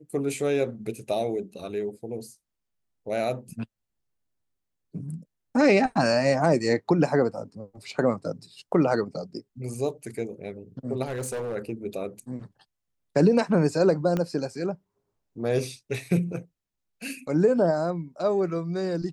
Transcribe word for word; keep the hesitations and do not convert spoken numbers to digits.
كل شوية بتتعود عليه وخلاص وهيعدي. هي يعني عادي، كل حاجة بتعدي، ما فيش حاجة ما بتعديش، كل حاجة بتعدي. بالظبط كده، يعني كل حاجة صعبة أكيد بتعدي. خلينا احنا نسألك بقى نفس الأسئلة. ماشي. قول لنا يا عم، أول أمنية ليك